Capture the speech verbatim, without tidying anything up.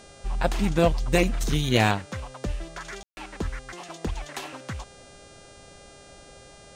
Happy birthday Tria.